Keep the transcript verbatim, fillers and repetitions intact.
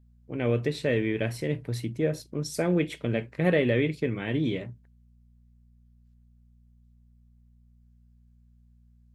Una botella de vibraciones positivas, un sándwich con la cara de la Virgen María.